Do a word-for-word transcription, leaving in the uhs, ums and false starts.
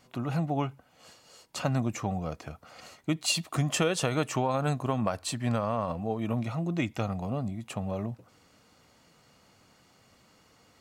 들로 행복을 찾는 거 좋은 것 같아요. 집 근처에 자기가 좋아하는 그런 맛집이나 뭐 이런 게 한 군데 있다는 거는 이게 정말로